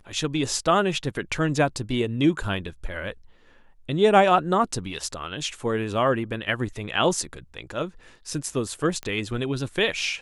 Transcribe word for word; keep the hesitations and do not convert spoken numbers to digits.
I shall be astonished if it turns out to be a new kind of parrot, and yet I ought not to be astonished, for it has already been everything else it could think of, since those first days when it was a fish.